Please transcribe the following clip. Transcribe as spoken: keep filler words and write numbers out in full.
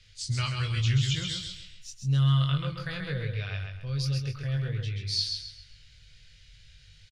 It's not really juice juice? No, I'm a cranberry guy. I've always liked the cranberry juice.